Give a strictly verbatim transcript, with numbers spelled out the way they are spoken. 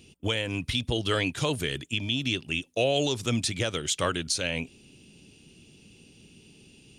when people during COVID, immediately, all of them together started saying,